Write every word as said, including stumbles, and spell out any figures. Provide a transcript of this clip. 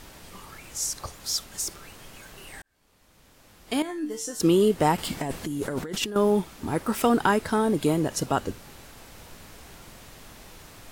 Rory's close whispering in your ear. And this is me back at the original microphone icon. Again, that's about the